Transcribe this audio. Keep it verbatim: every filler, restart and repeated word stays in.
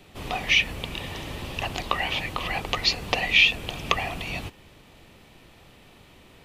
motion, and the graphic representation of Brownian